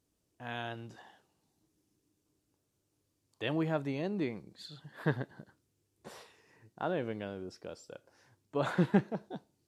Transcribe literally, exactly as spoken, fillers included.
And then we have the endings. I'm not even going to discuss that. But